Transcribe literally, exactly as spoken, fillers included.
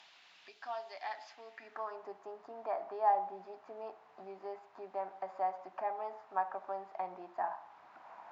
because the apps fool people into thinking that they are legitimate users give them access to cameras, microphones and data.